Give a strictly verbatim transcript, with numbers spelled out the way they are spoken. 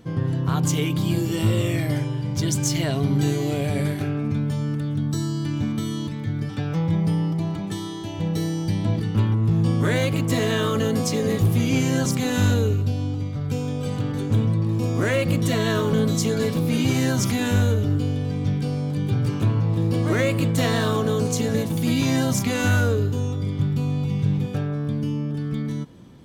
I'll take you there, just tell me where. Break it down until it feels good. Break it down until it feels good. Break it down until it feels good.